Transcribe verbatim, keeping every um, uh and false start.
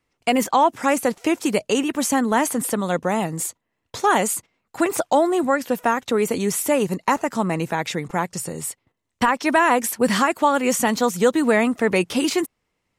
And is all priced at fifty to eighty percent less than similar brands. Plus, Quince only works with factories that use safe and ethical manufacturing practices. Pack your bags with high-quality essentials you'll be wearing for vacations.